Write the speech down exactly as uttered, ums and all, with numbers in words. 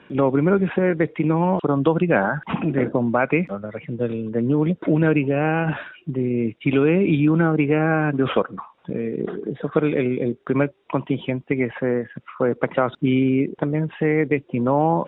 Lo primero que se destinó fueron dos brigadas de combate en la región del, del Ñuble, una brigada de Chiloé y una brigada de Osorno. Eh, eso fue el, el primer contingente que se, se fue despachado. Y también se destinó